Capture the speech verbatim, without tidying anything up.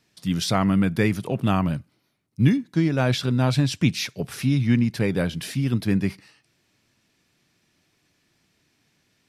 die we samen met David opnamen. Nu kun je luisteren naar zijn speech op vier juni tweeduizend vierentwintig